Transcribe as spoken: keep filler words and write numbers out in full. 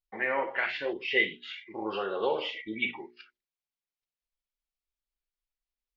Romeo caça ocells, rosegadors i micos.